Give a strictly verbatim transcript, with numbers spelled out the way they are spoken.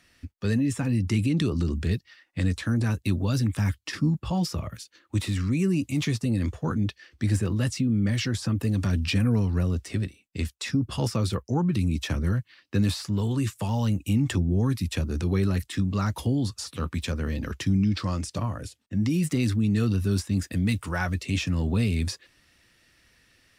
But then he decided to dig into it a little bit, and it turns out it was in fact two pulsars, which is really interesting and important because it lets you measure something about general relativity. If two pulsars are orbiting each other, then they're slowly falling in towards each other, the way like two black holes slurp each other in, or two neutron stars. And these days we know that those things emit gravitational waves.